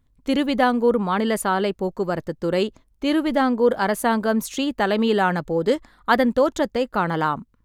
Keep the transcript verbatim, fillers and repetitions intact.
திருவிதாங்கூர் மாநில சாலைப் போக்குவரத்துத் துறை திருவிதாங்கூர் அரசாங்கம் ஸ்ரீ தலைமையிலானபோது அதன் தோற்றத்தைக் காணலாம்.